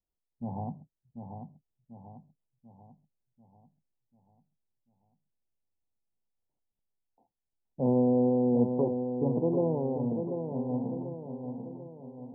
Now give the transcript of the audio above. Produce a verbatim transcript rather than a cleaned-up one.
Ajá, ajá, ajá, ajá, ajá, ajá, ajá. Eh, pues siempre le,